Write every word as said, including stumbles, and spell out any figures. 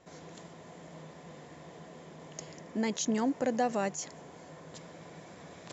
начнем продавать